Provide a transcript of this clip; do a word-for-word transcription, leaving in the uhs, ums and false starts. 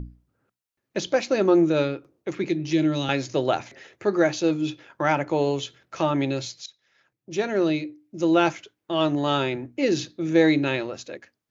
Especially among the, if we could generalize the left, progressives, radicals, communists. Generally, the left online is very nihilistic.